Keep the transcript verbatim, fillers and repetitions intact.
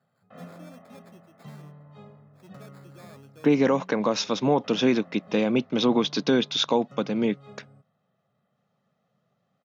Kõige rohkem kasvas mootorsõidukite ja mitmesuguste tööstuskaupade müük.